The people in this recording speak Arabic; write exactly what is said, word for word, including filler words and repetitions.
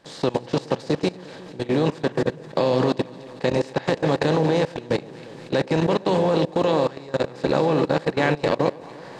بص مانشستر سيتي مليون في المية. اه رودري كان يستحق مكانه مية في المية، لكن برضه هو الكرة هي في الأول والآخر يعني آراء.